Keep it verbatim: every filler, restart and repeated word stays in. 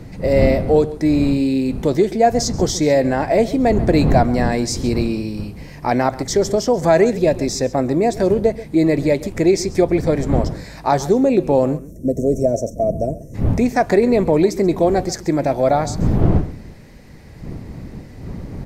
Ε, ότι το δύο χιλιάδες είκοσι ένα έχει μεν πρίκα μια ισχυρή ανάπτυξη, ωστόσο βαρύδια της πανδημίας θεωρούνται η ενεργειακή κρίση και ο πληθωρισμός. Ας δούμε λοιπόν, με τη βοήθειά σας πάντα, τι θα κρίνει εμπολή στην εικόνα της κτηματαγοράς